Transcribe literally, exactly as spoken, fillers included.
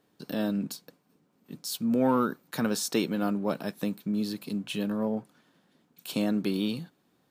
and it's more kind of a statement on what I think music in general can be.